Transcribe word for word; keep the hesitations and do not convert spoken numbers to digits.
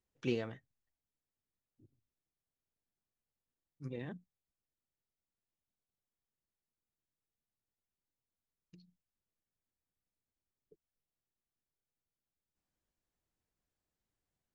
Explícame. ¿Ya?